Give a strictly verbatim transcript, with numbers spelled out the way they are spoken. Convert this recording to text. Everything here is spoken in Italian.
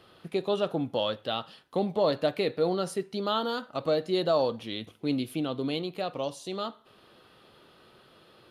Che cosa comporta? Comporta che per una settimana, a partire da oggi, quindi fino a domenica prossima